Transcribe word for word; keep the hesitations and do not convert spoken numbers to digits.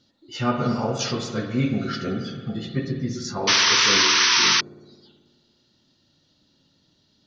Ich habe im Ausschuss dagegen gestimmt, und ich bitte dieses Haus, dasselbe zu tun.